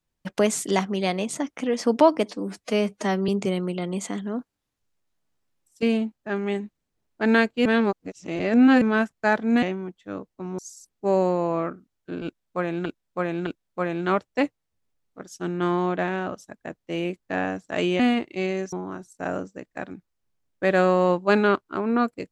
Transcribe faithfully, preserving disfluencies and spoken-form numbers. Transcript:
Después las milanesas, creo, supongo que tú- ustedes también tienen milanesas, ¿no? Sí, también. Bueno, aquí vemos que se no hay más carne, hay mucho como s- por, el- por el, por el, por el norte, por Sonora o Zacatecas, ahí eh, es como asados de carne. Pero bueno, a uno que